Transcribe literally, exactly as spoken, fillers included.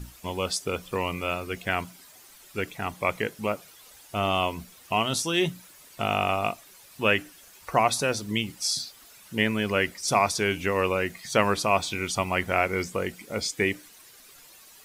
on the list to throw in the the camp the camp bucket. But um, honestly, uh, like processed meats, mainly like sausage or like summer sausage or something like that, is like a staple.